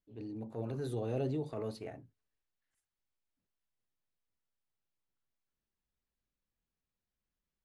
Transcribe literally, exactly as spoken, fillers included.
بالمكونات الصغيرة دي وخلاص يعني.